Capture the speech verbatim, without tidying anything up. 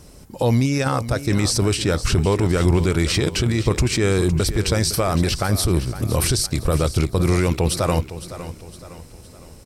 Omija takie miejscowości jak Przyborów, jak Rude Rysie, czyli poczucie bezpieczeństwa mieszkańców, no wszystkich, prawda, którzy podróżują tą starą